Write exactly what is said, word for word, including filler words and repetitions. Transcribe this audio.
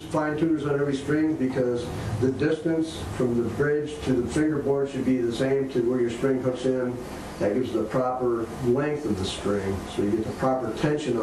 Fine tuners on every spring because the distance from the bridge to the fingerboard should be the same to where your spring hooks in. That gives the proper length of the string, so you get the proper tension on